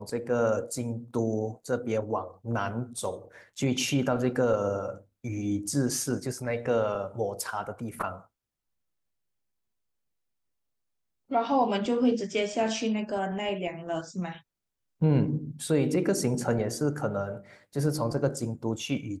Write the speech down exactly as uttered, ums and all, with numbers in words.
这个京都这边往南走，就去到这个宇治市，就是那个抹茶的地方。然后我们就会直接下去那个奈良了，是吗？嗯，所以这个行程也是可能就是从这个京都去宇